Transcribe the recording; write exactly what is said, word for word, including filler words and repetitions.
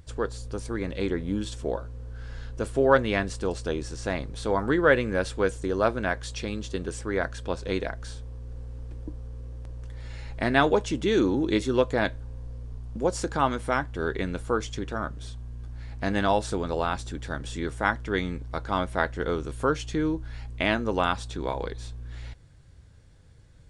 That's what the three and eight are used for. The four in the end still stays the same. So I'm rewriting this with the eleven x changed into three x plus eight x. And now what you do is you look at what's the common factor in the first two terms, and then also in the last two terms. So you're factoring a common factor of the first two and the last two always.